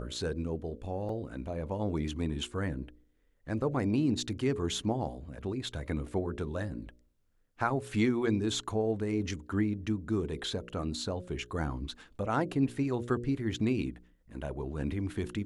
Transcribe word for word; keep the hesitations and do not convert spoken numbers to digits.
said noble Paul, and I have always been his friend. And though my means to give are small, at least I can afford to lend. How few in this cold age of greed do good except on selfish grounds, but I can feel for Peter's need, and I will lend him fifty